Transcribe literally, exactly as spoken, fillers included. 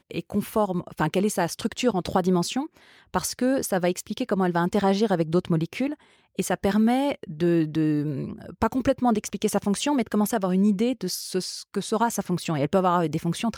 est conforme, enfin quelle est sa structure en trois dimensions, parce que ça va expliquer comment elle va interagir avec d'autres molécules et ça permet de, de pas complètement d'expliquer sa fonction, mais de commencer à avoir une idée de ce, ce que sera sa fonction. Et elle peut avoir des fonctions